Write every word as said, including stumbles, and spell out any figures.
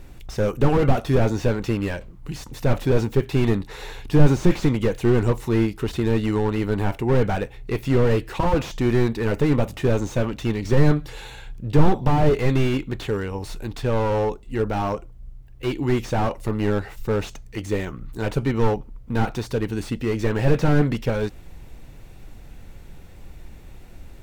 So don't worry about two thousand seventeen yet. We still have two thousand fifteen and two thousand sixteen to get through, and hopefully, Christina, you won't even have to worry about it. If you're a college student and are thinking about the two thousand seventeen exam, don't buy any materials until you're about eight weeks out from your first exam. And I tell people not to study for the C P A exam ahead of time because